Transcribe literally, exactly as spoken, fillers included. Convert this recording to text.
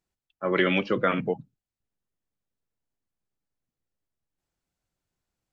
abrió mucho campo.